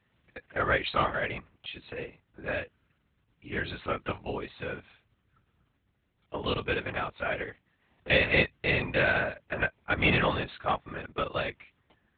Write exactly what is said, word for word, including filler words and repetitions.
or write songwriting, I should say, that you're just like the voice of a little bit of an outsider. And, and, uh, and I mean it only as a compliment, but like,